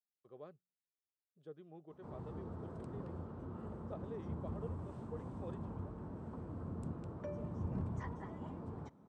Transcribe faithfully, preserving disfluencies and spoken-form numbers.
ଭଗବାନ! ଯଦି ମୁଁ ଗୋଟେ ପାଦ ବି ଭୁଲ ପକେଇଲି, ତାହେଲେ ଏଇ ପାହାଡ଼ରୁ ଖସି ପଡ଼ିକି ମରିଯିବି।